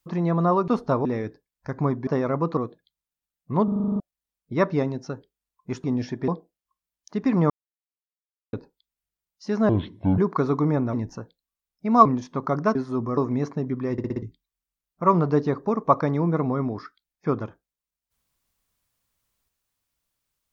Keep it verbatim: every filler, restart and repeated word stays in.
внутренние монологи составляют, как мой битая работрод. Ну, я пьяница. И что я не шипел? Теперь мне все знают, что Любка загуменная умница. И мало помнит, что когда-то без зуба рыл в местной библиотеке. Ровно до тех пор, пока не умер мой муж, Федор.